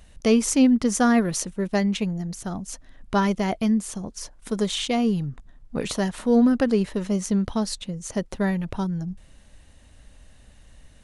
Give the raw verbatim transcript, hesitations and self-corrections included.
They seemed desirous of revenging themselves by their insults for the shame which their former belief of his impostures had thrown upon them.